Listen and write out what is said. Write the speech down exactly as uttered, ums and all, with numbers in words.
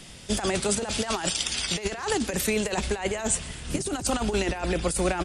metros de la pleamar, degrada el perfil de las playas y es una zona vulnerable por su gran